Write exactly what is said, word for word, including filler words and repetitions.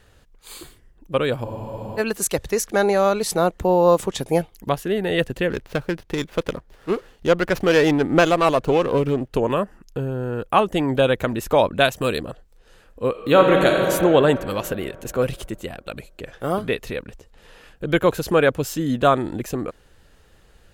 Vadå jag har? Jag är lite skeptisk, men jag lyssnar på fortsättningen. Vaselin är jättetrevligt, särskilt till fötterna. Mm. Jag brukar smörja in mellan alla tår och runt tårna. Allting där det kan bli skav, där smörjer man. Och jag brukar snåla inte med vaselinet. Det ska vara riktigt jävla mycket. Ja. Det är trevligt. Jag brukar också smörja på sidan liksom